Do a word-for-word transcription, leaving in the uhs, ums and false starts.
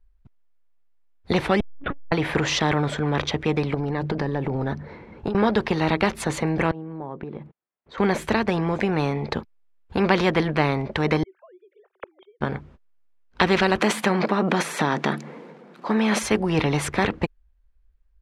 Le foglie autunnali frusciarono sul marciapiede illuminato dalla luna, in modo che la ragazza sembrò immobile, su una strada in movimento, in balia del vento e delle foglie che la spingevano. Aveva la testa un po' abbassata, come a seguire le scarpe